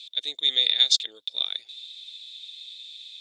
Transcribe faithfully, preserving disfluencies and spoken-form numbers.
I think we may ask in reply.